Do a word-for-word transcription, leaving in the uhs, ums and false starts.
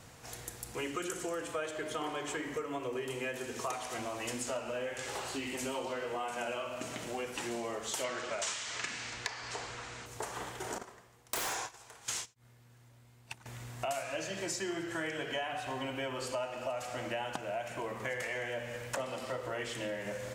When you put your four inch vice grips on, make sure you put them on the leading edge of the clock spring on the inside layer so you can know where to line that up with your starter pad. Alright, as you can see, we've created a gap, so we're going to be able to slide the clock spring down to the actual repair area from the preparation area.